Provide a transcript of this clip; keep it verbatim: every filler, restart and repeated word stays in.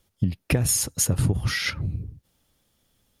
Il casse sa fourche.